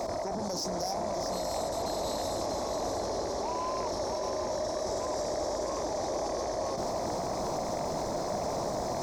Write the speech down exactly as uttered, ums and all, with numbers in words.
Topun başında.